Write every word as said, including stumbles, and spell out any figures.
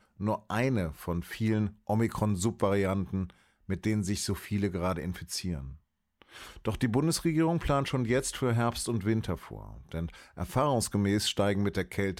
nur eine von vielen Omikron-Subvarianten, mit denen sich so viele gerade infizieren. Doch die Bundesregierung plant schon jetzt für Herbst und Winter vor, denn erfahrungsgemäß steigen mit der Kälte